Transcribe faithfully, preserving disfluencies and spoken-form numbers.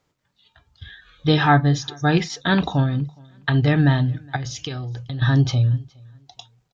They harvest rice and corn, and their men are skilled in hunting.